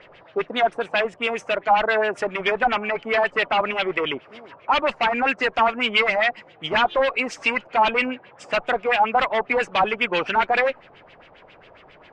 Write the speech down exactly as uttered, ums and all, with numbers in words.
उतनी एक्सरसाइज की सरकार से निवेदन हमने किया है, चेतावनियां भी दे ली। अब फाइनल चेतावनी ये है, या तो इस शीतकालीन सत्र के अंदर ओपीएस बहाली की घोषणा करे